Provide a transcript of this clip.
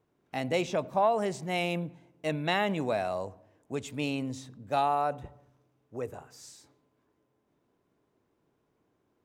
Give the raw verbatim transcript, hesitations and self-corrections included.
And they shall call his name Emmanuel, which means God with us.